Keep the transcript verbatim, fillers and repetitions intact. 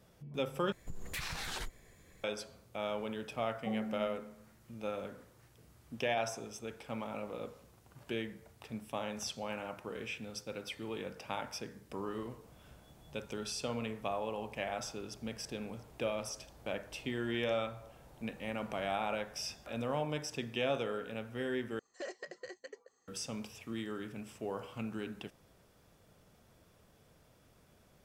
The first is uh, when you're talking about the gases that come out of a big confined swine operation is that it's really a toxic brew, that there's so many volatile gases mixed in with dust, bacteria, and antibiotics, and they're all mixed together in a very, very some three or even four hundred different